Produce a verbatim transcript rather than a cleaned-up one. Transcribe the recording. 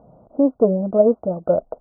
History in a Blaisdell Book.